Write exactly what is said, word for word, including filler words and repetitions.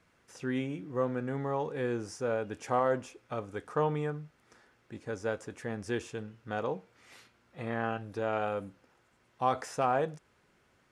Three Roman numeral is uh, the charge of the chromium, because that's a transition metal. And uh, oxide,